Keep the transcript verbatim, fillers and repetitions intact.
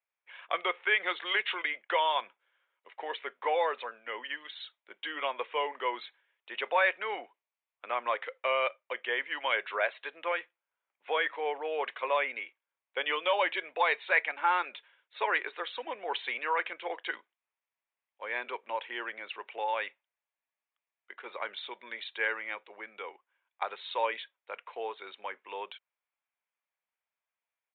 And the thing has literally gone. Of course, the guards are no use. The dude on the phone goes, "Did you buy it new?" And I'm like, uh, I gave you my address, didn't I? Vico Road, Killiney. Then you'll know I didn't buy it second hand. Sorry, is there someone more senior I can talk to? I end up not hearing his reply, because I'm suddenly staring out the window at a sight that causes my blood